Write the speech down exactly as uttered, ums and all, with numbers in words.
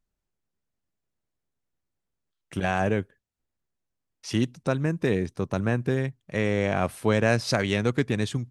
Claro, sí, totalmente, totalmente eh, afuera, sabiendo que tienes un